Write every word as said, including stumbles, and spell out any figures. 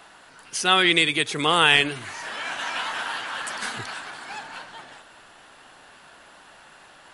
Some of you need to get your mind.